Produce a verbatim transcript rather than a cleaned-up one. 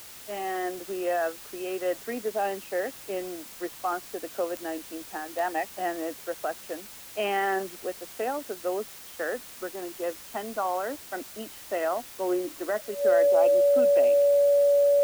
and we have created three design shirts in response to the COVID nineteen pandemic and its reflection. And with the sales of those shirts, we're going to give ten dollars from each sale going directly to our Dryden Food Bank.